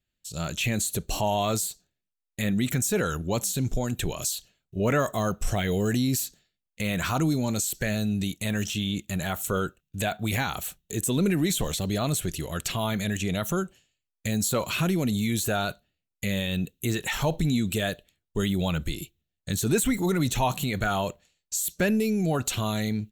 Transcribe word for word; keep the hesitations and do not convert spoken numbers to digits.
a chance to pause and reconsider what's important to us. What are our priorities? And how do we want to spend the energy and effort that we have? It's a limited resource, I'll be honest with you, our time, energy, and effort. And so how do you want to use that? And is it helping you get where you want to be? And so this week, we're going to be talking about spending more time